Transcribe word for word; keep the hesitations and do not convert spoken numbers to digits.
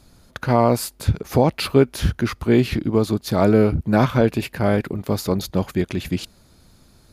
Podcast Fortschritt, Gespräche über soziale Nachhaltigkeit und was sonst noch wirklich wichtig ist.